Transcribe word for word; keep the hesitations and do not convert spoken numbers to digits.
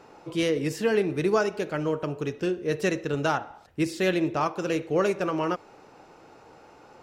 இஸ்ரேலின் விரிவாதிக்க கண்ணோட்டம் குறித்து எச்சரித்திருந்தார். இஸ்ரேலின் தாக்குதலை கோழைத்தனமான